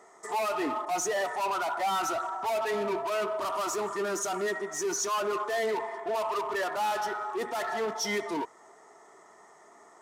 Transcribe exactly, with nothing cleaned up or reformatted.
podem fazer a reforma da casa, podem ir no banco para fazer um financiamento e dizer assim, olha, eu tenho uma propriedade e está aqui o título.